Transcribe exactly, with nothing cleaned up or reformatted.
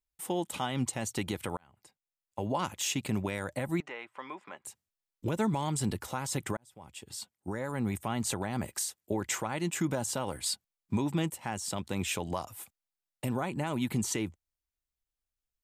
full time-tested gift around. A watch she can wear every day for movement. Whether mom's into classic dress watches, rare and refined ceramics, or tried and true bestsellers, Movement has something she'll love. And right now you can save